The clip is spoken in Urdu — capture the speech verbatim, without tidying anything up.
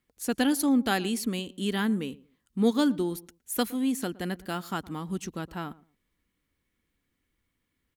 سترہ سو انتالیس میں ایران میں مغل دوست صفوی سلطنت کا خاتمہ ہو چکا تھا۔